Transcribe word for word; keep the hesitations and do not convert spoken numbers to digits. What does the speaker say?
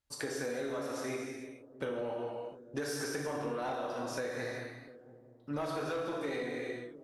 que sé, algo así, pero de esos que estén controlados, no sé. ¿No has pensado tú que